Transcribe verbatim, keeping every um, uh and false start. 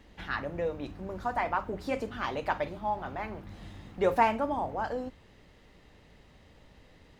หาเดิมๆอีกมึงเข้าใจปะกูเครียดชิบหายเลยกลับไปที่ห้องอ่ะแม่งเดี๋ยวแฟนก็บอกว่าเอ้ย